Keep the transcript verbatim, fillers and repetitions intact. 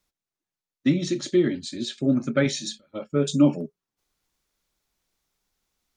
These experiences formed the basis for her first novel.